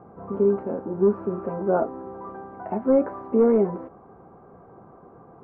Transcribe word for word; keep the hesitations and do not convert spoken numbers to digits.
getting to loosen things up. Every experience